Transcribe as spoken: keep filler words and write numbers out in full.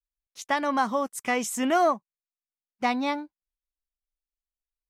下の魔法使いスノー。だにゃん。